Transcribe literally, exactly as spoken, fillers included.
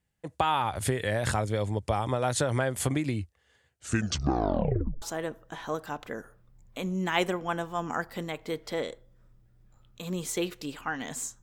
Mijn pa, hè, gaat het weer over mijn pa, maar laat ik zeggen, mijn familie vindt me. Outside of a helicopter, and neither one of them are connected to any safety harness.